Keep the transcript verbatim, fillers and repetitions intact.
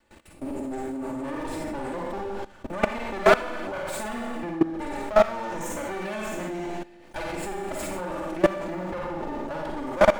no, no lo siento loco, no hay que pegar coacción de estados, de carreras, de, hay que ser así como la autoridad, tener un trabajo de lugar.